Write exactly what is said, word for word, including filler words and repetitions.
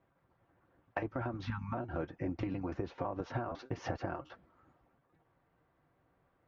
Abraham's young manhood in dealing with his father's house is set out.